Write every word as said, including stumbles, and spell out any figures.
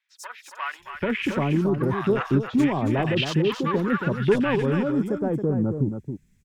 સ્પષ્ટ પાણીનું દ્રશ્ય એટલું આહલાદક છે કે તેને શબ્દોમાં વર્ણવી શકાય તેમ નથી.